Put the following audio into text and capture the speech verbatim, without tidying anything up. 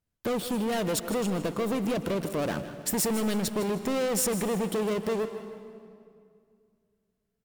Το χιλιάδες κρούσματα COVID για πρώτη φορά. Στις Ηνωμένες Πολιτείες εγκρίθηκε για επί...